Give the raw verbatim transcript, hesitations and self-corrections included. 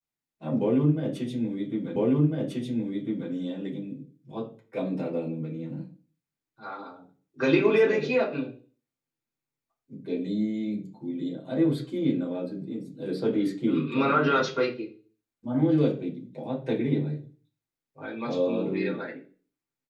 हाँ, बॉलीवुड में अच्छी-अच्छी मूवीज़ भी बनी बॉलीवुड में अच्छी-अच्छी मूवीज़ भी बनी हैं, लेकिन बहुत कम तादाद में बनी है ना। हाँ, गली गुलिया जैसे देखी है आपने? गली गुलियाँ, अरे उसकी नवाजुद्दीन, सॉरी इसकी म- क्या नाम मनोज है, वाजपेयी की। मनोज वाजपेयी की, बहुत तगड़ी है भाई। भाई मस्त मूवी है और भाई।